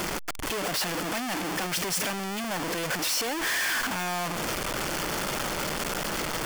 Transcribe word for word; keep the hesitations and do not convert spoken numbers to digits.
И это абсолютно понятно, потому что из страны не могут уехать все.